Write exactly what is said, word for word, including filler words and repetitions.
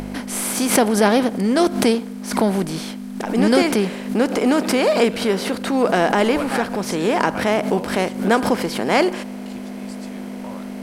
Si ça vous arrive, notez ce qu'on vous dit. Ah, mais notez, notez. Notez, notez, et puis surtout, euh, allez vous faire conseiller après auprès d'un professionnel.